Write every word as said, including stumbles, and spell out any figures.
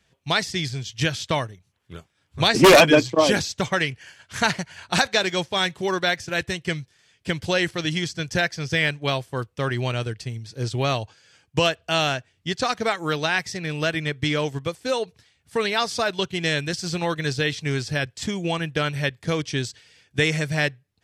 my season's just starting. Yeah, my season yeah, is right. just starting. I've got to go find quarterbacks that I think can can play for the Houston Texans and, well, for thirty-one other teams as well. But uh, you talk about relaxing and letting it be over. But, Phil, from the outside looking in, this is an organization who has had two one-and-done head coaches. They have had